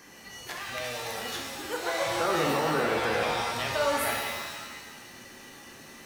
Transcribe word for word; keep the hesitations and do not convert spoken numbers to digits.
That was a moment right there.